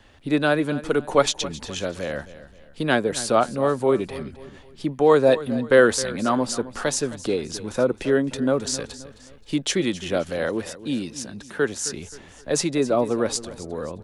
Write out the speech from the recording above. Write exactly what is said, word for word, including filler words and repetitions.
He did not even put a question to Javert. He neither sought nor avoided him. He bore that embarrassing and almost oppressive gaze without appearing to notice it. He treated Javert with ease and courtesy, as he did all the rest of the world.